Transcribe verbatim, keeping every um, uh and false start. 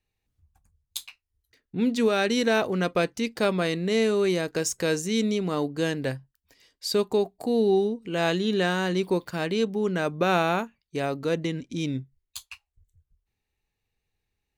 Mji wa Lira unapatika maeneo ya kaskazini mwa Uganda. Soko kuu la Lira liko karibu na baa ya Garden Inn.